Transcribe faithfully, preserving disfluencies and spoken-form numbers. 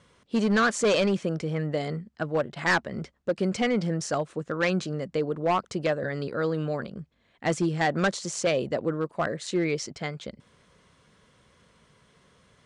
He did not say anything to him then of what had happened, but contented himself with arranging that they would walk together in the early morning, as he had much to say that would require serious attention.